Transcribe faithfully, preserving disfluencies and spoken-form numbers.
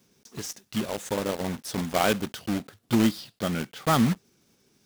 ist die Aufforderung zum Wahlbetrug durch Donald Trump